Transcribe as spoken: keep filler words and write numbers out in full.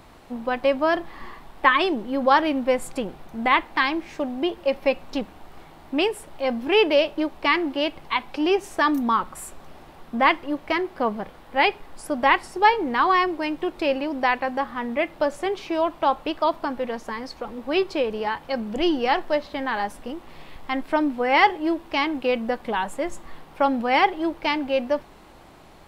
whatever time you are investing, that time should be effective. Means every day you can get at least some marks that you can cover, right? So that's why now I am going to tell you that are the one hundred percent sure topic of computer science from which area every year question are asking, and from where you can get the classes, from where you can get the